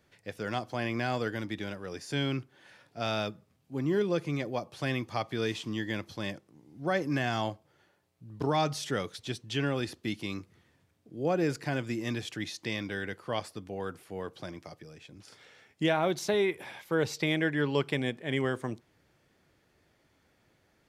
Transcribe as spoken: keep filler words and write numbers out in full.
If they're not planing now, they're going to be doing it really soon. Uh, when you're looking at what planing population you're going to plant right now, broad strokes, just generally speaking, what is kind of the industry standard across the board for planing populations? Yeah, I would say for a standard, you're looking at anywhere from